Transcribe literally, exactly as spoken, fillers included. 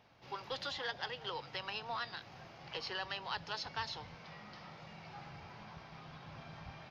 Kung gusto silang ariglo, tayo mahimo ana. Kaya sila may mo atlas sa kaso.